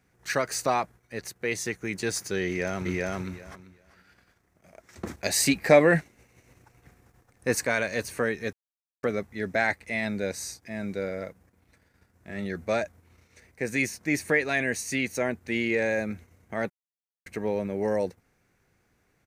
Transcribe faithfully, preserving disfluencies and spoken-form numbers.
truck stop. It's basically just a um, a, um, a seat cover. It's got a, it's for it's for the your back and uh, and uh, and your butt, because these these Freightliner seats aren't the um, aren't comfortable in the world.